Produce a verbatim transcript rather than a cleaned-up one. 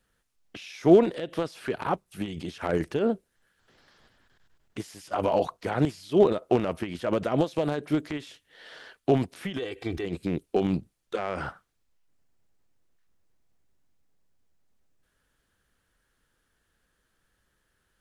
schon etwas für abwegig halte, ist es aber auch gar nicht so unabwegig. Aber da muss man halt wirklich um viele Ecken denken, um da.